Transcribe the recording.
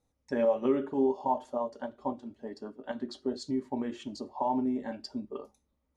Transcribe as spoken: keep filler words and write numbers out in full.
They are lyrical, heartfelt, and contemplative, and express new formations of harmony and timbre.